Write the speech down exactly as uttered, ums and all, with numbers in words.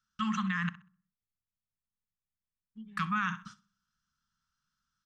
โลกทำงานอะกับว่า